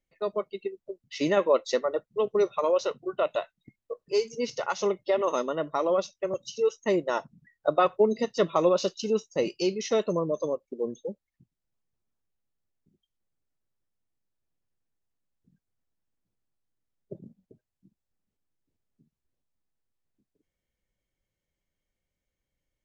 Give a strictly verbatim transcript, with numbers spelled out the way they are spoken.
একে অপরকে কিন্তু ঘৃণা করছে, মানে পুরোপুরি ভালোবাসার উল্টাটা। তো এই জিনিসটা আসলে কেন হয়, মানে ভালোবাসা কেন চিরস্থায়ী না, বা কোন ক্ষেত্রে ভালোবাসা চিরস্থায়ী, এই বিষয়ে তোমার মতামত কি বন্ধু?